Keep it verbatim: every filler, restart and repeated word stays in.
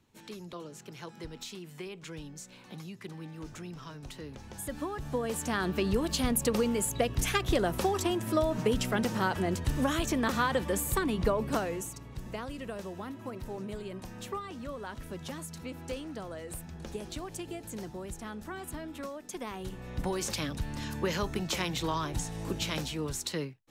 fifteen dollars can help them achieve their dreams, and you can win your dream home too. Support Boys Town for your chance to win this spectacular fourteenth floor beachfront apartment right in the heart of the sunny Gold Coast. Valued at over one point four million dollars, try your luck for just fifteen dollars. Get your tickets in the Boys Town prize home draw today. Boys Town, we're helping change lives, could change yours too.